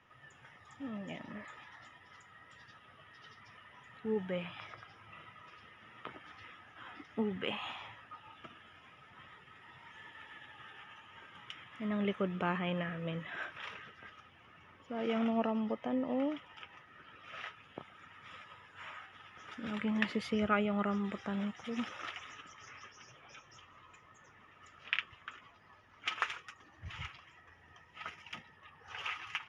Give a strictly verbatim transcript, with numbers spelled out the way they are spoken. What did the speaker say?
Ayan. Ube. Ube. Yan ang likod bahay namin. Sayang ng rambutan, oh. Laging nasisira yung rambutan ko.